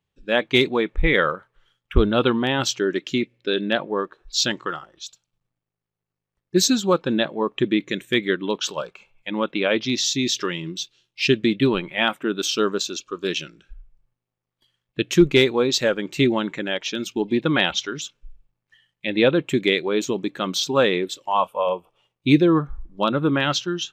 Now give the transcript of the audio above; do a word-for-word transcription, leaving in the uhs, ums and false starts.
that gateway pair to another master to keep the network synchronized. This is what the network to be configured looks like, and what the I G C streams should be doing after the service is provisioned. The two gateways having T one connections will be the masters, and the other two gateways will become slaves off of either one of the masters